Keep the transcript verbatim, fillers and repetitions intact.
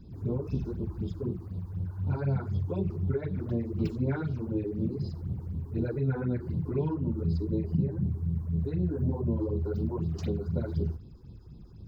δόξα του Χριστού. Άρα αυτό που πρέπει να εγκαινιάζουμε εμείς, δηλαδή να ανακυκλώνουμε συνέχεια, δεν είναι μόνο ο λογαριασμός της Αναστάσεως